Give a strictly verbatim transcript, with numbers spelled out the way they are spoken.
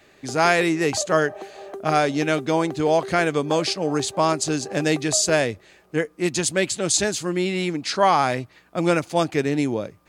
Anxiety, they start, uh, you know, going through all kind of emotional responses, and they just say, there, it just makes no sense for me to even try. I'm going to flunk it anyway.